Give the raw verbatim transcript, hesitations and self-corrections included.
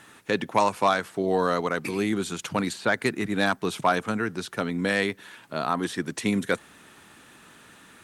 head to qualify for uh, what I believe is his twenty-second Indianapolis five hundred this coming May. Uh, obviously, the team's got